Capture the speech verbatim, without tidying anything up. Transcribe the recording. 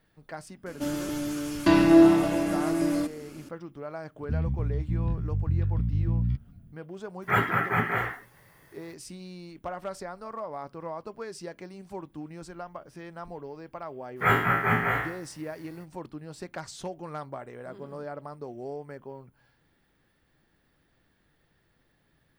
Casi perdido de infraestructura a las escuelas, los colegios, los polideportivos. Me puse muy contento porque, eh, si, parafraseando a Robato, Robato pues decía que el infortunio se, lamba, se enamoró de Paraguay, ¿verdad? Yo decía, y el infortunio se casó con Lambaré, ¿verdad? Mm. Con lo de Armando Gómez, con...